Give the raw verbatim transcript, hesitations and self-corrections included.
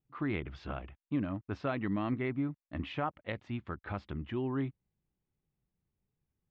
Creative side. You know, the side your mom gave you. And shop Etsy for custom jewelry,